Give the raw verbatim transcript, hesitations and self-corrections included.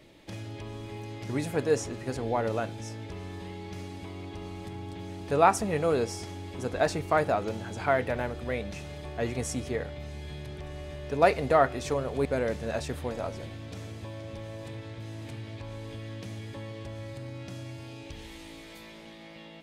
The reason for this is because of wider lens. The last thing to notice is that the S G five thousand has a higher dynamic range, as you can see here. The light and dark is shown way better than the S G four thousand.